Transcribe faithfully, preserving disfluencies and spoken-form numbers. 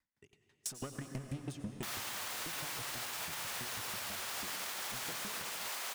Celebrity interviews.